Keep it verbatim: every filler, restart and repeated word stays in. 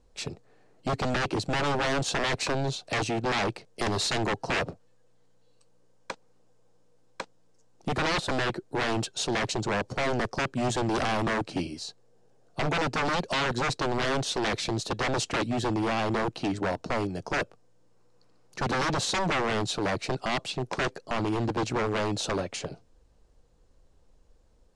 You can make as many round selections as you'd like in a single clip. You can also make range selections while playing the clip using the I and O keys. I'm going to delete all existing range selections to demonstrate using the I and O keys while playing the clip. To delete a single range selection, Option-click on the individual range selection.